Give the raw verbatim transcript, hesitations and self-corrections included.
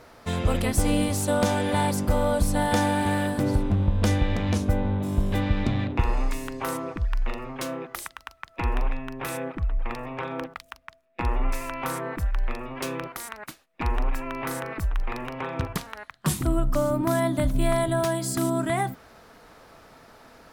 Porque así son las cosas. Azul como el del cielo y su red.